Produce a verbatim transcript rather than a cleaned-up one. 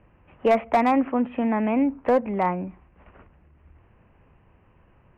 i estan en funcionament tot l'any.